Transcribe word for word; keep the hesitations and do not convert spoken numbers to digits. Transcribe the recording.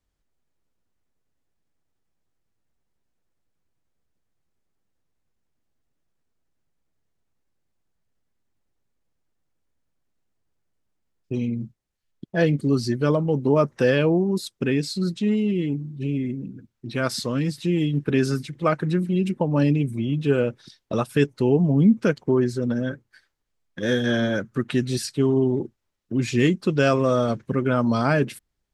Sim. É, inclusive ela mudou até os preços de, de, de ações de empresas de placa de vídeo, como a Nvidia, ela afetou muita coisa, né? É, porque diz que o, o jeito dela programar é